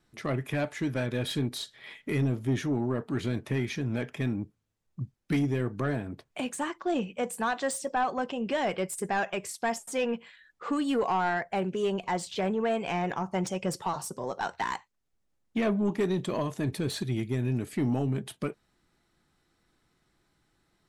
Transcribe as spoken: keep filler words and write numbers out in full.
Try to capture that essence in a visual representation that can be their brand. Exactly. It's not just about looking good. It's about expressing who you are and being as genuine and authentic as possible about that. Yeah, we'll get into authenticity again in a few moments, but